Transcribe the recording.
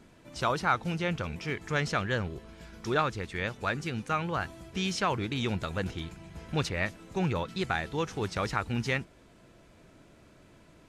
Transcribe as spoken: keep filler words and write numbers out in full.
桥下空间整治专项任务，主要解决环境脏乱、低效率利用等问题。目前共有一百多处桥下空间。